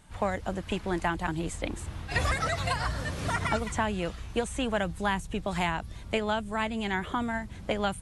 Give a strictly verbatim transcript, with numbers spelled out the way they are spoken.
support of the people in downtown Hastings. I will tell you, you'll see what a blast people have. They love riding in our Hummer. They love